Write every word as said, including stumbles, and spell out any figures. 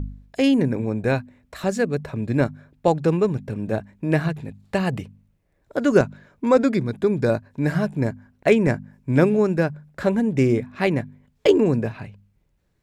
ꯑꯩꯅ ꯅꯉꯣꯟꯗ ꯊꯥꯖꯕ ꯊꯝꯗꯨꯅ ꯄꯥꯎꯗꯝꯕ ꯃꯇꯝꯗ ꯅꯍꯥꯛꯅ ꯇꯥꯗꯦ, ꯑꯗꯨꯒ ꯃꯗꯨꯒꯤ ꯃꯇꯨꯡꯗ ꯅꯍꯥꯛꯅ ꯑꯩꯅ ꯅꯉꯣꯟꯗ ꯈꯪꯍꯟꯗꯦ ꯍꯥꯏꯅ ꯑꯩꯉꯣꯟꯗ ꯍꯥꯏ꯫